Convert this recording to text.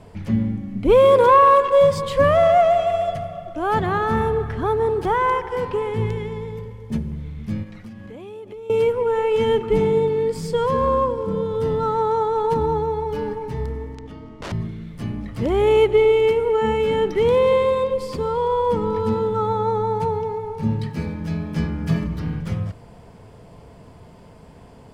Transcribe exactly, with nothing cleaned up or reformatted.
Been on this train, but I'm coming back again. Baby, where you been so long? Baby, where you been so long?